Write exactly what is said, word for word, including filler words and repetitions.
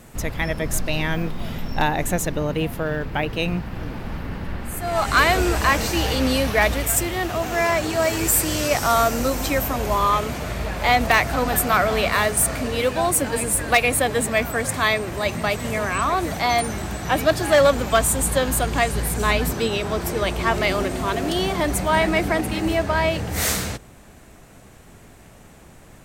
to kind of expand uh, accessibility for biking? So I'm actually a new graduate student over at U I U C, um, moved here from Guam, and back home it's not really as commutable, so this is, like I said, this is my first time like biking around, and as much as I love the bus system, sometimes it's nice being able to like have my own autonomy, hence why my friends gave me a bike.